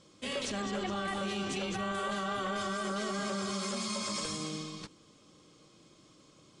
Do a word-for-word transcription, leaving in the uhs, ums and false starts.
चंद्रमा